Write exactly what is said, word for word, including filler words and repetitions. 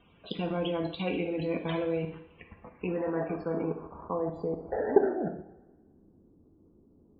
Which I've already I'm totally going to do it for Halloween, even though my kids won't eat orange soup.